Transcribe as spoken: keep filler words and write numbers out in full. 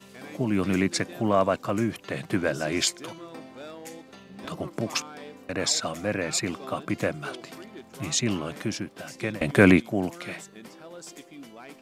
Kuljun ylitse kulaa vaikka lyhteen tyvellä istu. Mutta kun puks edessä on veren silkkaa pitemmälti, niin silloin kysytään, kenen köli kulkee.